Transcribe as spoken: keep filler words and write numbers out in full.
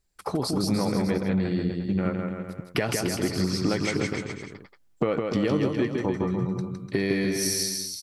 Of course, it does not emit any, you know, gases because it's electric. But the other big problem is